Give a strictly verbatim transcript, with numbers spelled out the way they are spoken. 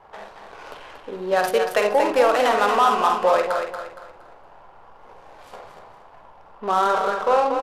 Ja sitten kumpi on enemmän mamman poika? Marko